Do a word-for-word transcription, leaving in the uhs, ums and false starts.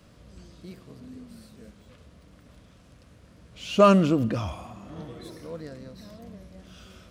Sons of God.